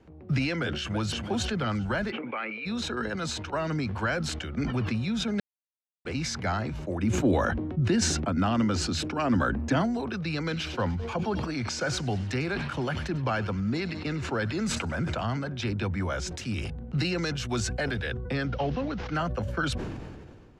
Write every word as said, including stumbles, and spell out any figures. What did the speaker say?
The image was posted on Reddit by user and astronomy grad student with the username Space Guy forty-four. This anonymous astronomer downloaded the image from publicly accessible data collected by the Mid-Infrared Instrument on the J W S T. The image was edited, and although it's not the first